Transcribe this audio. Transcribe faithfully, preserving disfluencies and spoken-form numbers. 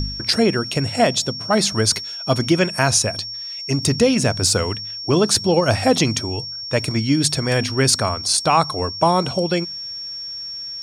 A trader can hedge the price risk of a given asset. In today's episode, we'll explore a hedging tool that can be used to manage risk on stock or bond holding.